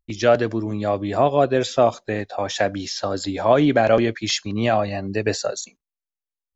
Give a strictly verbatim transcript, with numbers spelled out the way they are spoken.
ایجاد برونیابیها قادر ساخته تا شبیه سازیهایی برای پیشبینی آینده بسازیم.